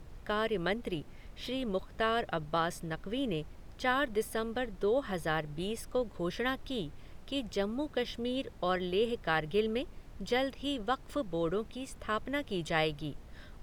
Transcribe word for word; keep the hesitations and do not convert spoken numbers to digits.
कार्य मंत्री श्री मुख्तार अब्बास नकवी ने चार दिसंबर दो हज़ार बीस को घोषणा की कि जम्मू कश्मीर और लेह कारगिल में जल्द ही वक्फ बोर्डों की स्थापना की जाएगी